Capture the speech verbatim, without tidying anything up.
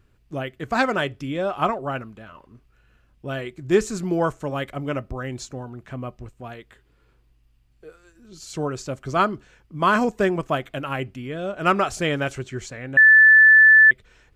like, if I have an idea, I don't write them down. Like, this is more for, like, I'm going to brainstorm and come up with, like, uh, sort of stuff. Because I'm, my whole thing with, like, an idea, and I'm not saying that's what you're saying now. Like,